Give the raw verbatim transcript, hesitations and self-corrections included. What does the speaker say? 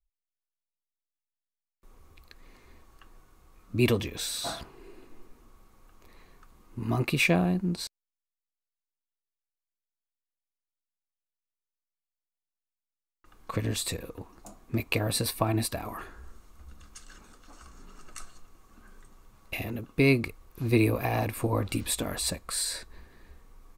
Beetlejuice. Monkey Shines. Critters two. Mick Garris's finest hour. And a big video ad for Deep Star six.